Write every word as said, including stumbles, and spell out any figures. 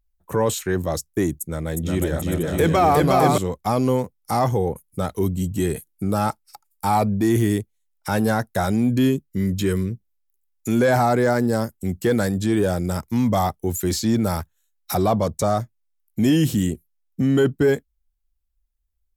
Cross River State na Nigeria. Ebe a na-azụ anụ ahụ na ogige na-adịghị anya ka ndị njem nlegharị anya nke Nigeria na mba ofesi na-alabata n'ihi mmepe